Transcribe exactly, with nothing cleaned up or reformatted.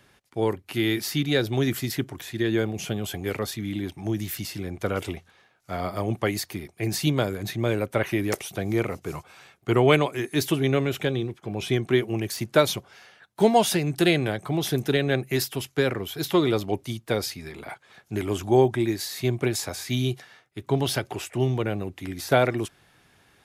porque Siria es muy difícil, porque Siria lleva muchos años en guerra civil y es muy difícil entrarle a, a un país que encima, encima de la tragedia pues, está en guerra. Pero, pero bueno, estos binomios caninos, como siempre, un exitazo. ¿Cómo se entrena? ¿Cómo se entrenan estos perros? Esto de las botitas y de, la, de los gogles siempre es así. ¿Cómo se acostumbran a utilizarlos?